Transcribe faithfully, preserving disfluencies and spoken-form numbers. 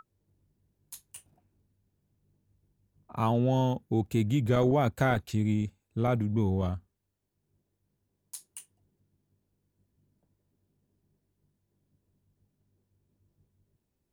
Àwọn òkè gíga wà káàkiri ládùúgbò wa.